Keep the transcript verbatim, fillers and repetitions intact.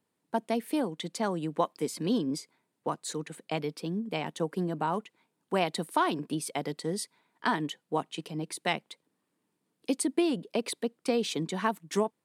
but they fail to tell you what this means, what sort of editing they are talking about, where to find these editors, and what you can expect. It's a big expectation to have dropped